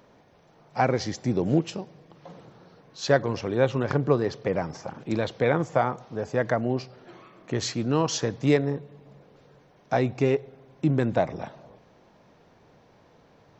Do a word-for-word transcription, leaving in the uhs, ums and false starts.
ha resistido mucho, se ha consolidado, es un ejemplo de esperanza. Y la esperanza, decía Camus, que si no se tiene, hay que inventarla.